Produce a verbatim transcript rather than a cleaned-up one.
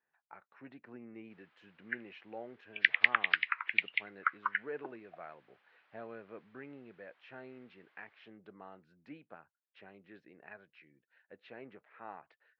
are critically needed to diminish long-term harm to the planet is readily available. However, bringing about change in action demands deeper changes in attitude, a change of heart,